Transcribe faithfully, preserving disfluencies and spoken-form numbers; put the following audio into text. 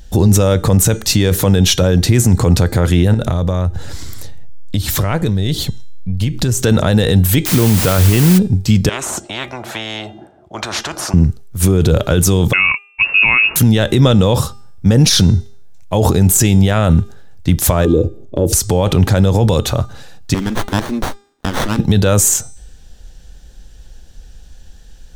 unser Konzept hier von den steilen Thesen konterkarieren, aber ich frage mich, gibt es denn eine Entwicklung dahin, die das irgendwie unterstützen würde? Also werfen ja immer noch Menschen, auch in zehn Jahren, die Pfeile aufs Board und keine Roboter. Dementsprechend erscheint mir das